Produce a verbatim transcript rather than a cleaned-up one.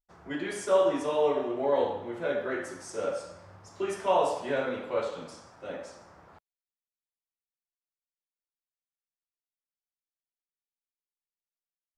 We do sell these all over the world. We've had great success. So please call us if you have any questions. Thanks.